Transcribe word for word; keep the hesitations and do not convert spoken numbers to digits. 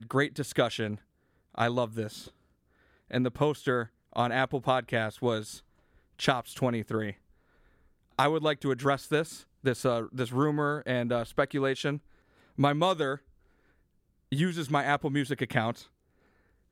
great discussion. I love this. And the poster on Apple Podcasts was Chops twenty-three. I would like to address this, this, uh, this rumor and uh, speculation. My mother uses my Apple Music account